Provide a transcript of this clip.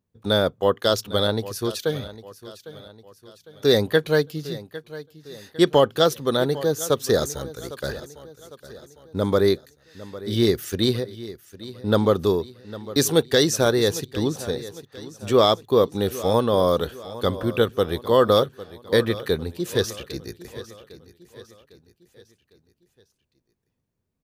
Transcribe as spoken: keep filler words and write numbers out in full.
اپنا pod cost بنانے کی سوچ رہے ہیں تو اینکر ٹرائی کیجیے۔ یہ پوڈ کاسٹ بنانے کا سب سے آسان طریقہ ہے۔ نمبر ایک، یہ فری ہے۔ نمبر دو، اس میں کئی سارے ایسے ٹولز ہیں جو آپ کو اپنے فون اور کمپیوٹر پر ریکارڈ اور ایڈٹ کرنے کی فیسلٹی دیتے ہیں۔